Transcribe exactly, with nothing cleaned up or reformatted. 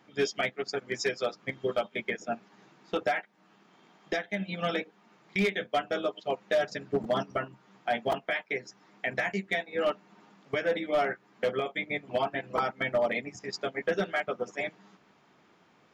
this microservices or Spring Boot application. So that that can, you know, like create a bundle of softwares into one one like one package, and that you can, you know, whether you are developing in one environment or any system, it doesn't matter. The same